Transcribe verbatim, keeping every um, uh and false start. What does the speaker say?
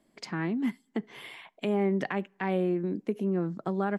time. And I, I'm thinking of a lot of